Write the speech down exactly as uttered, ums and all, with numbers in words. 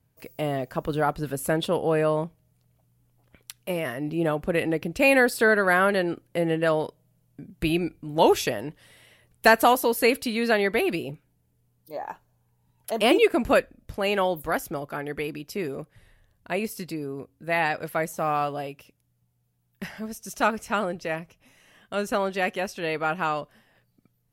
and a couple drops of essential oil, and, you know, put it in a container, stir it around, and, and it'll be lotion. That's also safe to use on your baby. Yeah. And, and pe- you can put plain old breast milk on your baby too. I used to do that if I saw, like, I was just talking, telling Jack, I was telling Jack yesterday about how